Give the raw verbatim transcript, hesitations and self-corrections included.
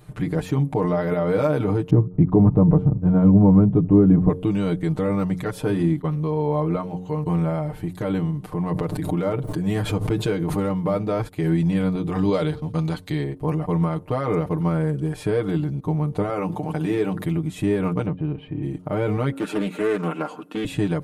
explicación por la gravedad de los hechos y cómo están pasando. En algún momento tuve el infortunio de que entraran a mi casa y cuando hablamos con, con la fiscal en forma particular, tenía sospecha de que fueran bandas que vinieran de otros lugares, ¿no? Bandas que por la forma de actuar o la forma de, de ser, el, cómo entraron, cómo salieron, qué es lo que hicieron. Bueno, eso sí. A ver, no hay que ser ingenuos. La justicia y la